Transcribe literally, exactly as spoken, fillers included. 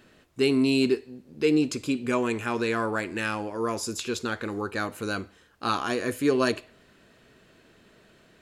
they need they need to keep going how they are right now, or else it's just not going to work out for them. Uh, I, I feel like